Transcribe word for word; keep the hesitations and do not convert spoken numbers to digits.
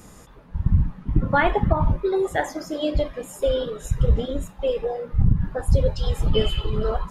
Why the populace associated the Saints to these pagan festivities is not